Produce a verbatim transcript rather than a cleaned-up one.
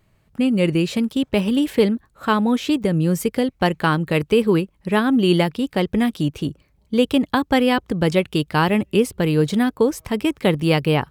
अपने निर्देशन की पहली फिल्म खामोशी द म्यूज़िकल पर काम करते हुए राम लीला की कल्पना की थी, लेकिन अपर्याप्त बजट के कारण इस परियोजना को स्थगित कर दिया गया।